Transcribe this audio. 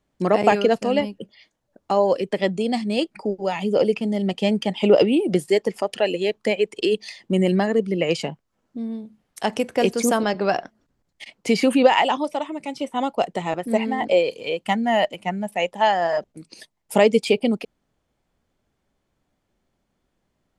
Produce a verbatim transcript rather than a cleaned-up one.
مربع ايوه كده طالع. فهمك. اه اتغدينا هناك، وعايزه اقول لك ان المكان كان حلو قوي، بالذات الفتره اللي هي بتاعت ايه، من المغرب للعشاء. مم. اكيد كلتوا تشوفي سمك بقى. تشوفي بقى، لا هو صراحه ما كانش سمك وقتها، بس احنا مم. آه، آه، كنا كنا ساعتها فرايد تشيكن